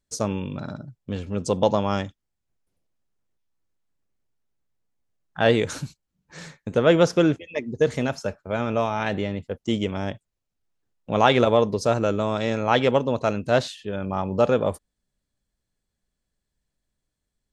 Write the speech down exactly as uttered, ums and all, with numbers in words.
لسه م- مش متظبطة معايا. ايوه. انت باك بس كل اللي فيه انك بترخي نفسك، فاهم اللي هو عادي يعني، فبتيجي معايا. والعجلة برضه سهلة، اللي هو ايه، العجلة برضه ما اتعلمتهاش مع مدرب او